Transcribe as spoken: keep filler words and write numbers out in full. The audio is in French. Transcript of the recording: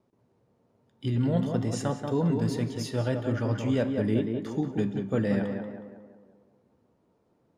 Il montre des symptômes de ce qui serait aujourd'hui appelé trouble bipolaire.